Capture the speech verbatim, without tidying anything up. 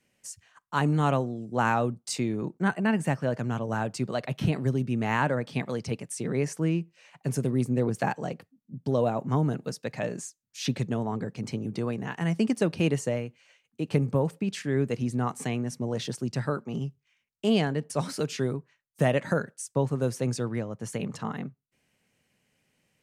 I'm not allowed to, not not exactly like I'm not allowed to, but like I can't really be mad or I can't really take it seriously. And so the reason there was that like blowout moment was because she could no longer continue doing that. And I think it's okay to say it can both be true that he's not saying this maliciously to hurt me, and it's also true that it hurts. Both of those things are real at the same time.